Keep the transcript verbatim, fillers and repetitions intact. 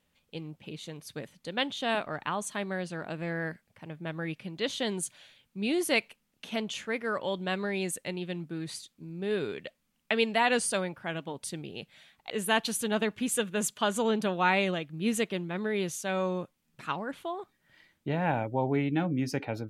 in patients with dementia or Alzheimer's or other kind of memory conditions, music can trigger old memories and even boost mood. I mean, that is so incredible to me. Is that just another piece of this puzzle into why like music and memory is so powerful? Yeah, well, we know music has a